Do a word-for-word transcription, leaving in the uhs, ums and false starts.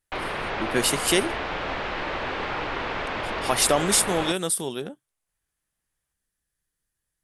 Bu köşe şey haşlanmış mı oluyor? Nasıl oluyor?